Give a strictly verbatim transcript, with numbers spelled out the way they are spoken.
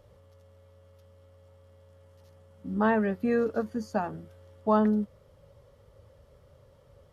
My review of "The Sun", one